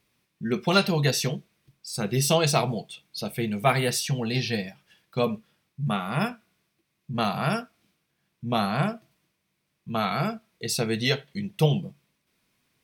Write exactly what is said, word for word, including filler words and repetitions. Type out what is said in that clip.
Le point d'interrogation, ça descend et ça remonte. Ça fait une variation légère, comme ma, ma, ma, ma, et ça veut dire une tombe.